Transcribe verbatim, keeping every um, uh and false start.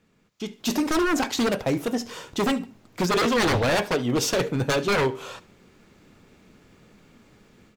Do you, do you think anyone's actually going to pay for this? Do you think, because it is all the work, like you were saying there, Joe,